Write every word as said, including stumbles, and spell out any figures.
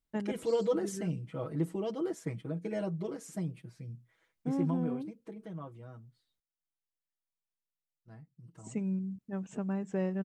É, Porque não é ele furou possível. adolescente, ó. Ele furou adolescente. Eu lembro que ele era adolescente, assim. Esse irmão meu hoje Uhum. tem trinta e nove anos, né? Então, Sim, é o seu mais velho.